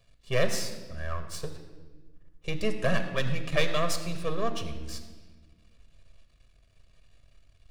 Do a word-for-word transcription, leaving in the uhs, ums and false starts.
Yes, I answered. He did that when he came asking for lodgings.